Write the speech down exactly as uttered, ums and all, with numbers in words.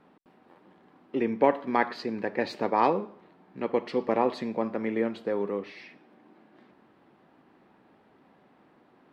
L'import màxim d'aquest aval no pot superar els cinquanta milions d'euros.